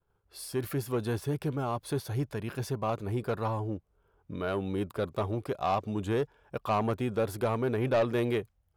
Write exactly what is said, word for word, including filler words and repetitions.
صرف اس وجہ سے کہ میں آپ سے صحیح طریقے سے بات نہیں کر رہا ہوں۔ میں امید کرتا ہوں کہ آپ مجھے اقامتی درس گاہ میں نہیں ڈال دیں گے۔